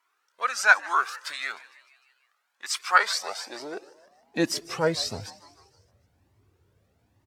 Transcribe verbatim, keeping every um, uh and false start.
What is that worth to you? It's priceless, isn't it? It's priceless.